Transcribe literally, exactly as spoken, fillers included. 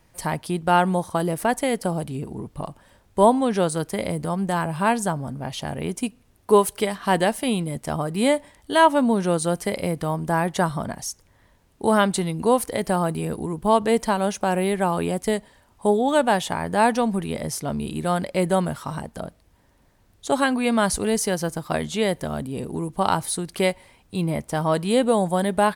تاکید بر مخالفت اتحادیه اروپا با مجازات اعدام در هر زمان و شرایطی گفت که هدف این اتحادیه لغو مجازات اعدام در جهان است. او همچنین گفت اتحادیه اروپا به تلاش برای رعایت حقوق بشر در جمهوری اسلامی ایران ادامه خواهد داد. سخنگوی مسئول سیاست خارجی اتحادیه اروپا افزود که این اتحادیه به عنوان بخش